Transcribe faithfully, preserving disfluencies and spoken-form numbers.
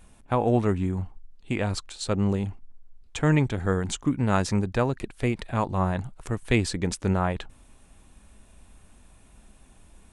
"How old are you?" he asked suddenly, turning to her and scrutinizing the delicate faint outline of her face against the night.